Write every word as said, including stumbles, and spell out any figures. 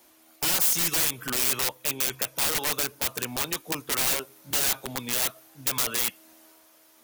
Ha sido incluido en el Catálogo del Patrimonio Cultural de la Comunidad de Madrid.